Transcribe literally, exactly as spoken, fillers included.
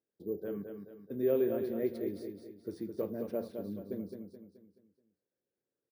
with him in the early nineteen eighties because he got an interest in things